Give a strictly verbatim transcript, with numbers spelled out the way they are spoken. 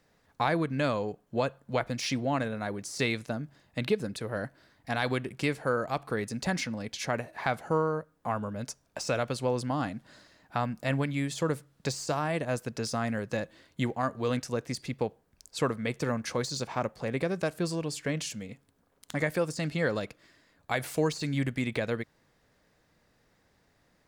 I would know what weapons she wanted, and I would save them and give them to her. And I would give her upgrades intentionally to try to have her armament set up as well as mine. Um, and when you sort of decide as the designer that you aren't willing to let these people sort of make their own choices of how to play together, that feels a little strange to me. Like, I feel the same here. Like, I'm forcing you to be together.